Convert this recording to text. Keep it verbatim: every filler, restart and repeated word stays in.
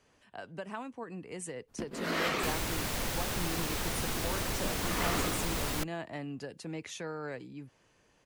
Uh, but how important is it to, to know exactly what community could support uh, Kansas City Arena and uh, to make sure you've